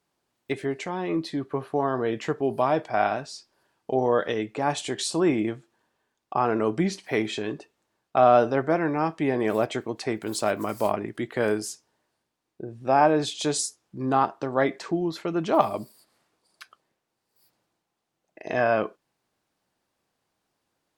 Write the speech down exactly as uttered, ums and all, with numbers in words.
If you're trying to perform a triple bypass or a gastric sleeve on an obese patient, uh, there better not be any electrical tape inside my body, because that is just not the right tools for the job. Uh,